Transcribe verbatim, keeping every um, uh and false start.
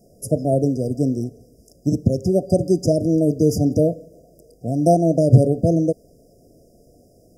రాయడం జరిగింది. ఇది ప్రతి ఒక్కరికి చేరాలనే ఉద్దేశంతో వంద నూట యాభై రూపాయలు